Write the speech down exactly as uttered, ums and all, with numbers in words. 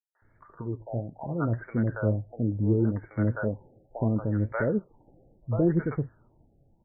wkrótce, ale na skrzynkę N B A, na skrzynkę San Antonio Spurs. Będzie to też